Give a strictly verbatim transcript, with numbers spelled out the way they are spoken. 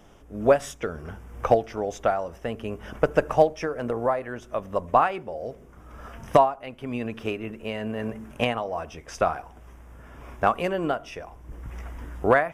Western cultural style of thinking, but the culture and the writers of the Bible thought and communicated in an analogic style. Now, in a nutshell, rational